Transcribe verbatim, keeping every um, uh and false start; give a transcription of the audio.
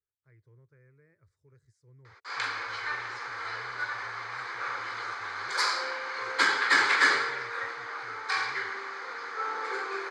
היתרונות האלה הפכו לחסרונות.